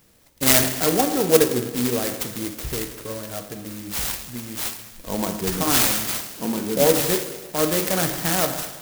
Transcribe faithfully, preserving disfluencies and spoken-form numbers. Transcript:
And I wonder what it would be like to be a kid growing up in these these oh my goodness. times. Oh my goodness. Are they, are they going to have